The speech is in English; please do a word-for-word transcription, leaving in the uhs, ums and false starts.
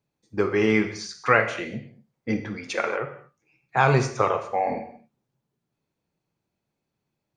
the waves crashing into each other, Alice thought of home.